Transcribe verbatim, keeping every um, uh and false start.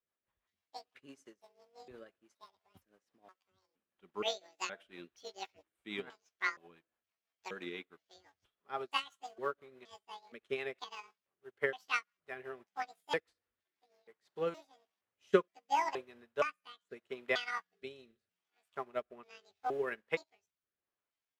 pieces feel like he's in a small debris was actually in fields, probably thirty acre fields. I was working as a mechanic repair down here on six. Explosion shook the building and the dust actually came down off the beams coming up on four and papers